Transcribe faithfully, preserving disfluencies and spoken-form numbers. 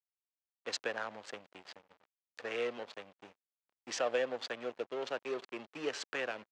Esperamos en ti, Señor. Creemos en ti. Y sabemos, Señor, que todos aquellos que en ti esperan